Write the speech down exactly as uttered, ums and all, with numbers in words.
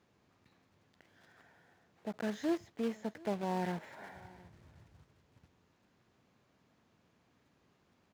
покажи список товаров